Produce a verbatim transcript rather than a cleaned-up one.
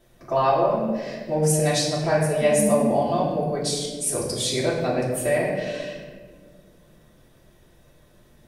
glavom, mogu si nešto napraviti za jest, ovo ono, mogu ići se otuširati na ve ce.